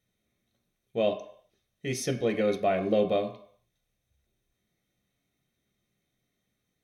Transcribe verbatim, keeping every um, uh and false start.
Well, he simply goes by Lobo.